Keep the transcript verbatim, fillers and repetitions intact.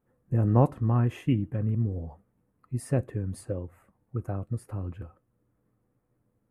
"They're not my sheep any more," he said to himself without nostalgia.